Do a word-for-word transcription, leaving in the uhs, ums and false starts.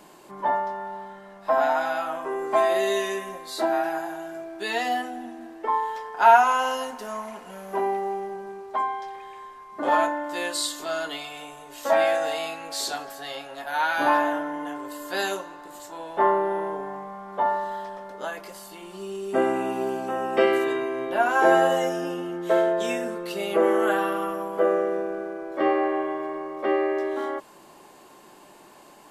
How this happened, I don't know, but this funny feeling, something I've never felt before, like a thief in the night, you came around.